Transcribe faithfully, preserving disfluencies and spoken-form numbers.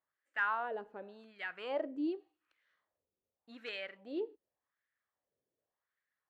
sta la famiglia Verdi, i Verdi,